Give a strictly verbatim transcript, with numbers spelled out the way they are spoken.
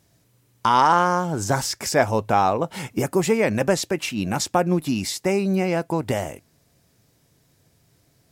A zaskřehotal, jakože je nebezpečí na spadnutí stejně jako D.